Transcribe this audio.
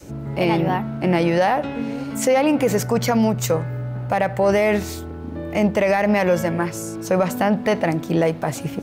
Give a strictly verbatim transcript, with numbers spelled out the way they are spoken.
En, en ayudar. En ayudar. Uh-huh. Soy alguien que se escucha mucho para poder entregarme a los demás. Soy bastante tranquila y pacífica.